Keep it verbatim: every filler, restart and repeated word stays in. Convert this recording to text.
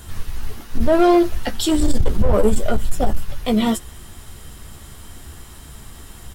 Beryl accuses the boys of theft and has